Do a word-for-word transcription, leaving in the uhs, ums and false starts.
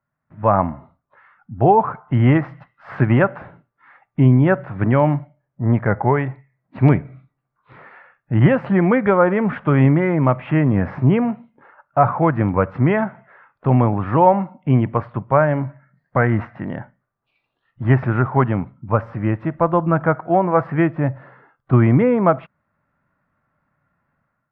вам. Бог есть свет, и нет в нем никакой тьмы. Если мы говорим, что имеем общение с Ним, а ходим во тьме, то мы лжем и не поступаем поистине. Если же ходим во свете, подобно как Он во свете, то имеем общение